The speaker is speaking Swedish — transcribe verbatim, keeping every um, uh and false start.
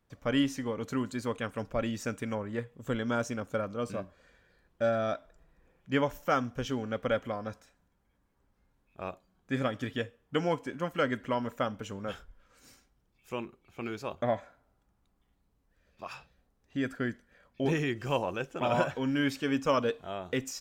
till Paris igår. Och troligtvis åker han från Parisen till Norge och följer med sina föräldrar och så. Mm. Uh, det var fem personer på det planet. Ja. Till Frankrike. De, åkte, de flög ett plan med fem personer. Från, från U S A? Ja. Va? Helt sjukt. Och, det är ju galet. Ja, och nu ska vi ta det ja. ett